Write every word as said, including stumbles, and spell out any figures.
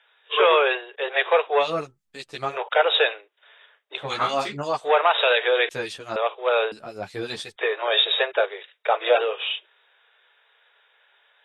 Yo, el, el mejor jugador, este Magnus Carlsen, dijo que no va, no va a jugar más al ajedrez tradicional, va a jugar al, al ajedrez este nueve sesenta que cambia los